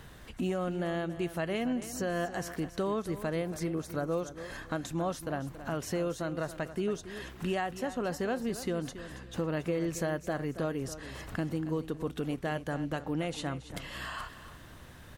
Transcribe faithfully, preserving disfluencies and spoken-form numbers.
i on diferents escriptors, diferents il·lustradors ens mostren els seus respectius viatges o les seves visions sobre aquells territoris que han tingut oportunitat de conèixer.